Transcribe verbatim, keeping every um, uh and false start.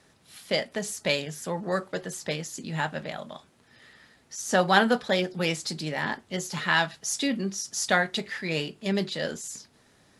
fit the space or work with the space that you have available. So one of the play ways to do that is to have students start to create images